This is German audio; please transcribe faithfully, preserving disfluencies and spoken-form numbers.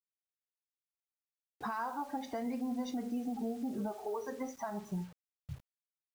Paare verständigen sich mit diesen Hufen über große Distanzen.